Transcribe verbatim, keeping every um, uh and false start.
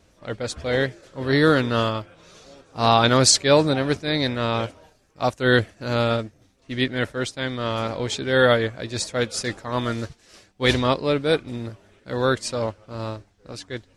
our best player over here, and uh, uh, I know he's skilled and everything. And uh, after uh, he beat me the first time, uh, Osha there, I, I just tried to stay calm and wait him out a little bit, and it worked. So uh, that was good.